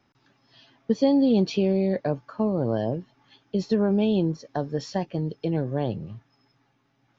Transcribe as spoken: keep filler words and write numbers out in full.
Within the interior of Korolev is the remains of the second inner ring.